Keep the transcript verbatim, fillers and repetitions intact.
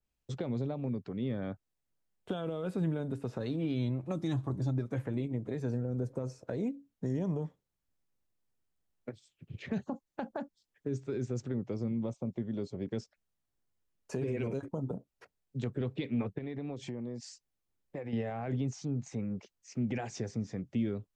Nos quedamos en la monotonía. Claro, a veces simplemente estás ahí y no tienes por qué sentirte feliz ni triste, simplemente estás ahí viviendo. Est- estas preguntas son bastante filosóficas, Sí, sí, no te pero das cuenta. yo creo que no tener emociones te haría alguien sin, sin, sin gracia, sin sentido.